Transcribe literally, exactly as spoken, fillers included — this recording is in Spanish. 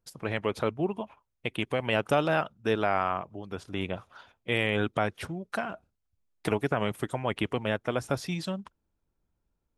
Está, por ejemplo, el Salzburgo, equipo de media tabla de la Bundesliga. El Pachuca, creo que también fue como equipo de media tabla esta season.